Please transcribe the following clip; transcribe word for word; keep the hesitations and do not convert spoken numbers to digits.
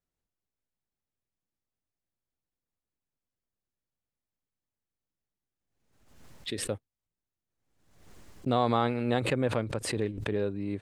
Ci sta. No, ma neanche a me fa impazzire il periodo di